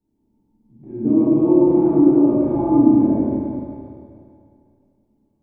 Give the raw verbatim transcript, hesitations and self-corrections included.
And those, those kinds of commentaries